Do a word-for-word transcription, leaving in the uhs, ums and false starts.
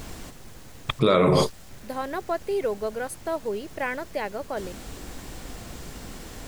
Claro. ଧନପତି ରୋଗଗ୍ରସ୍ତ ହୋଇ ପ୍ରାଣତ୍ୟାଗ କଲେ।